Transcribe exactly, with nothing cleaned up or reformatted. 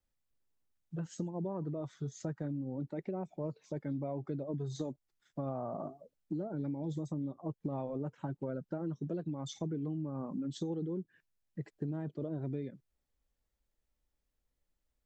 بس مع بعض بقى في السكن، وانت اكيد عارف حوارات السكن بقى وكده. اه بالظبط. ف لا لما عاوز مثلا اطلع ولا اضحك ولا بتاع، انا خد بالك مع اصحابي اللي هم من صغري دول، اجتماعي بطريقه غبيه.